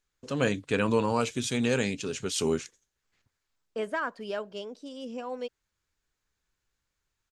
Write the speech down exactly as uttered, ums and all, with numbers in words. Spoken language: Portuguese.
Também, querendo ou não, acho que isso é inerente das pessoas. Exato, e alguém que realmente